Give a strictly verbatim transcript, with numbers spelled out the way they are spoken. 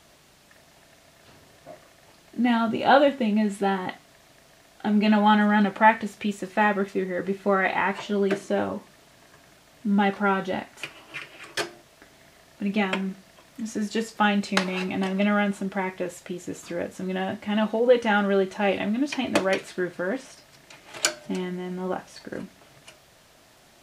Now the other thing is that I'm going to want to run a practice piece of fabric through here before I actually sew my project. But again, this is just fine-tuning, and I'm going to run some practice pieces through it. So I'm going to kind of hold it down really tight. I'm going to tighten the right screw first, and then the left screw.